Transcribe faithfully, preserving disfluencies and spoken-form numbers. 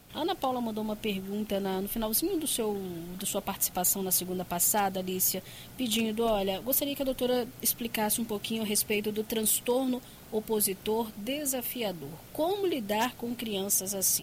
Ana Paula mandou uma pergunta na, no finalzinho do seu, da sua participação na segunda passada, Alicia, pedindo, olha, gostaria que a doutora explicasse um pouquinho a respeito do transtorno opositor desafiador. Como lidar com crianças assim?